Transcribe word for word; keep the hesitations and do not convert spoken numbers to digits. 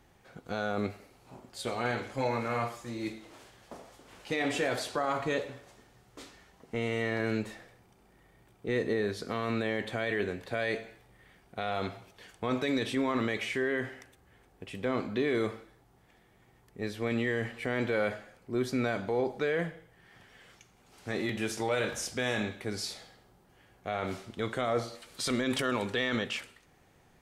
Um, so I am pulling off the camshaft sprocket, and it is on there tighter than tight. Um, one thing that you want to make sure that you don't do is when you're trying to loosen that bolt there, that you just let it spin, because um, you'll cause some internal damage.